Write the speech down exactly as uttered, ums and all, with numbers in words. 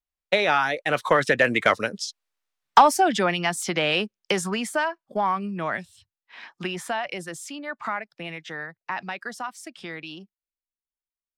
A I, and of course, identity governance. Also joining us today is Lisa Huang North. Lisa is a senior product manager at Microsoft Security